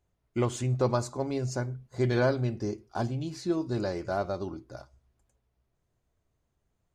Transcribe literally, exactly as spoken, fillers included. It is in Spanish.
Los síntomas comienzan generalmente al inicio de la edad adulta.